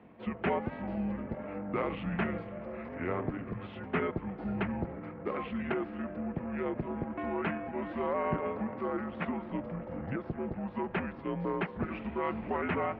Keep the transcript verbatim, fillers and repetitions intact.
Поцелуй, даже если я найду себе другую, даже если буду я тону в твоих глазах. Я пытаюсь все забыть, но не смогу забыть о нас. Между нами война,